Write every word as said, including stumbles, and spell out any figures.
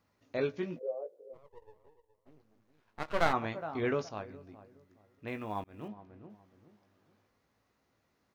ఎల్ఫిన్ అక్కడ ఆమె ఏడో సాగింది. నేను ఆమెను